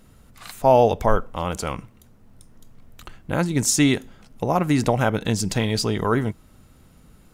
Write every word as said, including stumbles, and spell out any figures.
fall apart on its own. Now, as you can see, a lot of these don't happen instantaneously or even